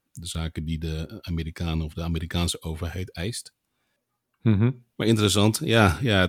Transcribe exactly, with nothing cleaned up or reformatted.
de zaken die de Amerikanen of de Amerikaanse overheid eist. Mm-hmm. Maar interessant, ja, ja